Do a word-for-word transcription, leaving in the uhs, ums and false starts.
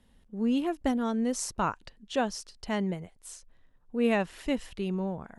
We have been on this spot just ten minutes. We have fifty more.